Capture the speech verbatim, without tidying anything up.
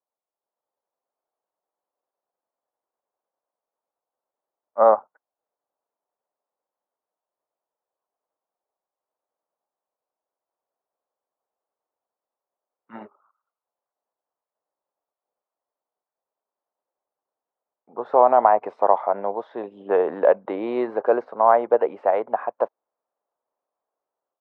آه. إمم. بُص، هو أنا معاك الصراحة، إنه بُص ال ال قد إيه الذكاء الاصطناعي بدأ يساعدنا حتى